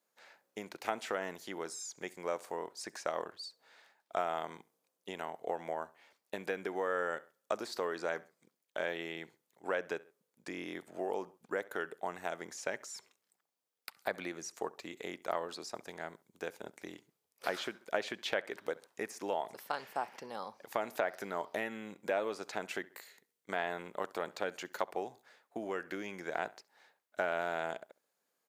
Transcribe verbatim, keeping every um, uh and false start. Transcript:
into Tantra and he was making love for six hours, um, you know, or more. And then there were other stories. I I read that the world record on having sex, I believe, is forty-eight hours or something. I'm definitely, I should I should check it, but it's long. It's a fun fact to know. A fun fact to know. And that was a tantric man or tantric couple who were doing that. Uh,